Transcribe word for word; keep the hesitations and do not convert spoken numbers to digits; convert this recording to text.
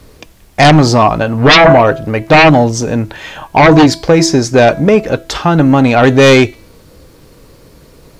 Amazon and Walmart and McDonald's and all these places that make a ton of money, are they